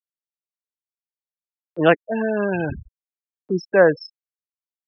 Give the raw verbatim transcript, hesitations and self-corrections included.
You're like, ah, who says?